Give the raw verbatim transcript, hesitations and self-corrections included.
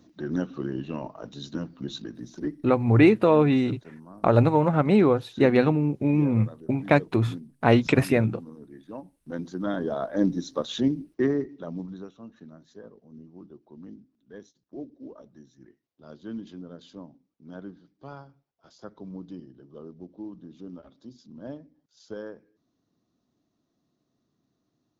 los muritos y hablando con unos amigos y había como un, un, un cactus ahí creciendo. Maintenant, il y a un dispatching et la mobilisation financière au niveau des communes laisse beaucoup à désirer. La jeune génération n'arrive pas à s'accommoder. Vous avez beaucoup de jeunes artistes, mais c'est